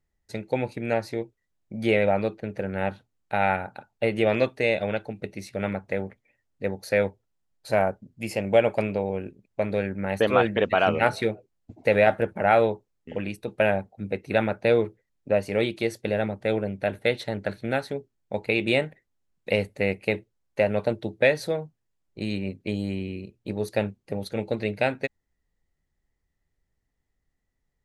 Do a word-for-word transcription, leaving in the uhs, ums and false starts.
hacen como gimnasio, llevándote a entrenar, a, eh, llevándote a una competición amateur de boxeo. O sea, dicen, bueno, cuando, el- cuando el Esté maestro más del, del preparado, ¿no? gimnasio te vea preparado o Mm. listo para competir amateur, va a decir, oye, ¿quieres pelear amateur en tal fecha, en tal gimnasio? Ok, bien. Este, que te anotan tu peso y, y, y buscan, te buscan un contrincante